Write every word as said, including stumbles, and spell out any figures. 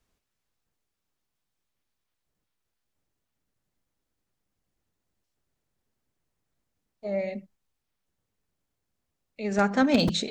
É, exatamente.